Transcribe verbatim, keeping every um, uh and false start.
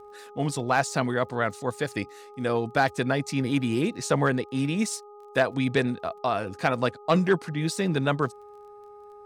when was the last time we were up around four fifty? You know, back to nineteen eighty-eight, somewhere in the eighties, that we've been uh, kind of like underproducing the number of